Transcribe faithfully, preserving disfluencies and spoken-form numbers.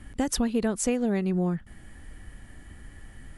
That's why he don't sail her anymore.